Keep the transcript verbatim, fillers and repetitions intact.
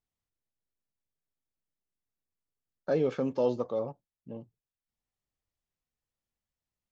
ايوه فهمت قصدك اه. مم.